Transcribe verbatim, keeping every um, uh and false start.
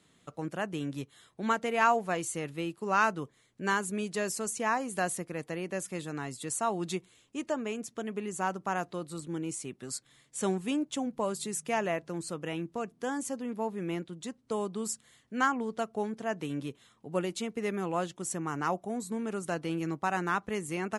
contra a dengue. O material vai ser veiculado nas mídias sociais da Secretaria das Regionais de Saúde e também disponibilizado para todos os municípios. São vinte e um posts que alertam sobre a importância do envolvimento de todos na luta contra a dengue. O boletim epidemiológico semanal com os números da dengue no Paraná apresenta